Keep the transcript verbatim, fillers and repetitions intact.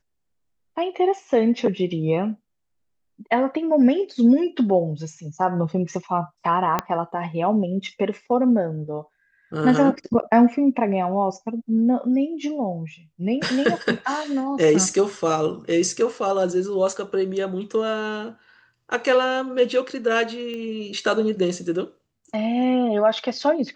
Tá interessante, eu diria. Ela tem momentos muito bons, assim, sabe? No filme que você fala, caraca, ela tá realmente performando. Mas ela, Aham. tipo, é um filme pra ganhar um Oscar? Não, nem de longe. Nem, nem assim, ah, É isso nossa. que eu falo. É isso que eu falo. Às vezes o Oscar premia muito a aquela mediocridade estadunidense, entendeu? É, eu acho que é só isso.